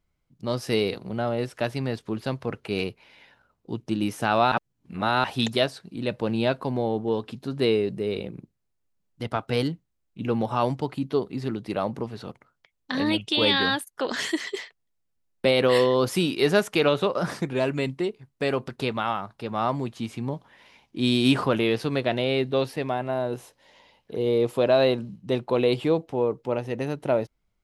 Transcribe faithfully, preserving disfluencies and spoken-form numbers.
No sé, una vez casi me expulsan porque utilizaba vajillas y le ponía como boquitos de, de, de papel y lo mojaba un poquito y se lo tiraba a un profesor en Ay, el qué cuello. asco. Pero sí, es asqueroso realmente, pero pe- quemaba, quemaba muchísimo. Y híjole, eso me gané dos semanas eh, fuera del, del colegio por, por hacer esa travesura.